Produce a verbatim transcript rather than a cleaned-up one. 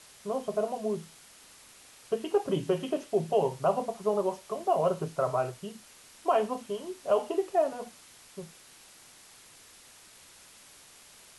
Não, só quero uma música. Você fica triste, você fica tipo, pô, dava pra fazer um negócio tão da hora com esse trabalho aqui, mas no fim é o que ele quer, né?